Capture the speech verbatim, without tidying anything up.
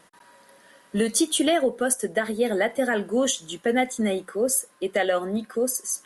Le titulaire au poste d'arrière latéral gauche du Panathinaïkos est alors Nikos Spilakis.